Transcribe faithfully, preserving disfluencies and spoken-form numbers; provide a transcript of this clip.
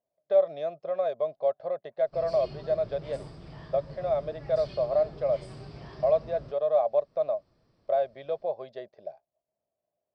Vector ନିୟନ୍ତ୍ରଣ ଏବଂ କଠୋର ଟିକାକରଣ ଅଭିଯାନ ଜରିଆରେ ଦକ୍ଷିଣ ଆମେରିକାର ସହରାଞ୍ଚଳରେ ହଳଦିଆ ଜ୍ୱରର ଆବର୍ତ୍ତନ ପ୍ରାୟ ବିଲୋପ ହୋଇଯାଇଥିଲା।